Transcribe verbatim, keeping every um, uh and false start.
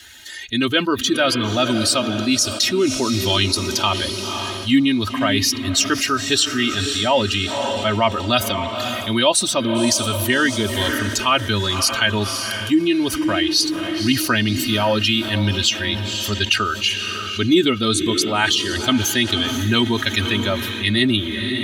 In November of two thousand eleven, we saw the release of two important volumes on the topic, Union with Christ in Scripture, History, and Theology by Robert Letham, and we also saw the release of a very good book from Todd Billings titled Union with Christ, Reframing Theology and Ministry for the Church. But neither of those books last year, and come to think of it, no book I can think of in any year